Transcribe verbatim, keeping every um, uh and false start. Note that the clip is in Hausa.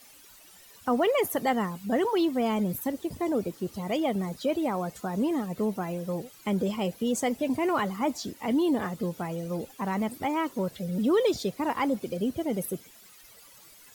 A wannan sadara bari mu yi bayanin Sarkin Kano da ke tarayyar Najeriya wato Aminu Ado Bayero. An dai haifi Sarkin Kano Alhaji Aminu Ado Bayero a ranar ɗaya ga watan Yulin shekarar alif ɗari tara da sittin.